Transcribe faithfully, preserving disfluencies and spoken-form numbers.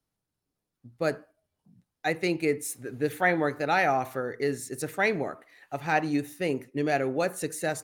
but I think it's the, the framework that I offer is it's a framework of how do you think no matter what success